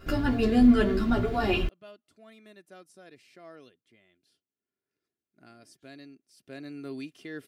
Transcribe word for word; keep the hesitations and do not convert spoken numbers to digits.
ก็มันมีเรื่องเงินเข้ามาด้วย About twenty minutes outside of Charlotte, James. Uh, spending spending the week here